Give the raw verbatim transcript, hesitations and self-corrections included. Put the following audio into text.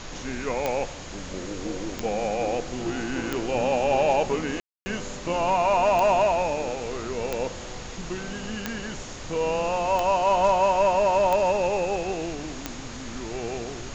чья губа плыла блистая, блистая.